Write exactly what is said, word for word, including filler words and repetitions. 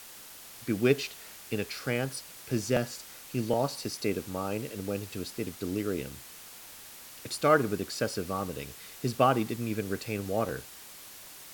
Bewitched, in a trance, possessed, he lost his state of mind and went into a state of delirium. It started with excessive vomiting. His body didn't even retain water.